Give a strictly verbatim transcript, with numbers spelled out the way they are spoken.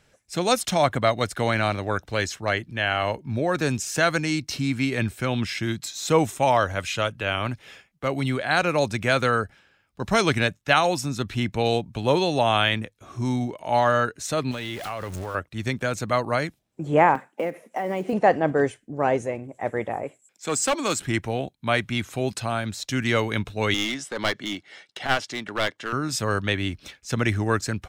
So let's talk about what's going on in the workplace right now. More than seventy T V and film shoots so far have shut down. But when you add it all together, we're probably looking at thousands of people below the line who are suddenly out of work. Do you think that's about right? Yeah, if and I think that number's rising every day. So some of those people might be full-time studio employees. They might be casting directors or maybe somebody who works in